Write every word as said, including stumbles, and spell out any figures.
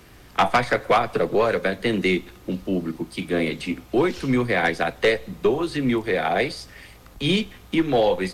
A faixa quatro agora vai atender um público que ganha de oito mil reais até doze mil reais e imóveis